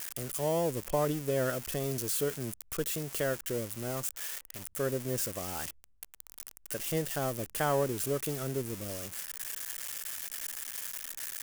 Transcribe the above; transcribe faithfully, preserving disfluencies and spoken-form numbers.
In all, the party there obtains a certain twitching character of mouth and furtiveness of eye, that hint how the coward is lurking under the dwelling.